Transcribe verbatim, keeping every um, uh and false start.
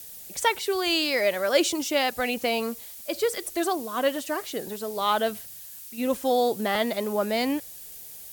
sexually or in a relationship or anything. It's just, it's there's a lot of distractions. There's a lot of beautiful men and women